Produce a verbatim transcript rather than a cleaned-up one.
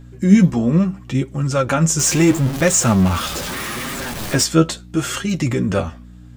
Übung, die unser ganzes Leben besser macht. Es wird befriedigender.